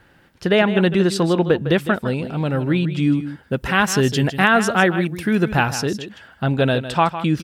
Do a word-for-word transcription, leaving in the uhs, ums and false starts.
Today I'm going to do this a little bit differently. I'm going to read you the passage, and as I read through the passage, I'm going to talk you